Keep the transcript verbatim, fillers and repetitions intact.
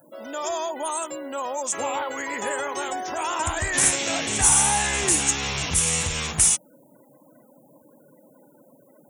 No one knows why we hear them cry in the night.